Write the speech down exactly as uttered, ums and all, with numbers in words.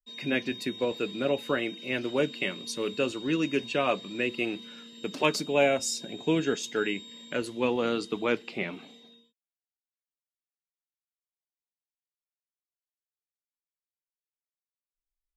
connected to both the metal frame and the webcam. So it does a really good job of making the plexiglass enclosure sturdy as well as the webcam.